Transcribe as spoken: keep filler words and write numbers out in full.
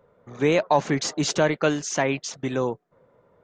Way of its historical sites below.